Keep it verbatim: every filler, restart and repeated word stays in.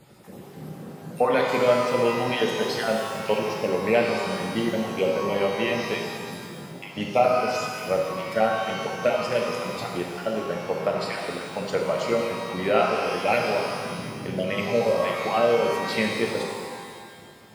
Hola, quiero dar un saludo muy especial a todos los colombianos en el Día Mundial del Medio Ambiente, invitarlos a ratificar la importancia de los temas ambientales, la importancia de la conservación, el cuidado del agua, el manejo adecuado, eficiente de las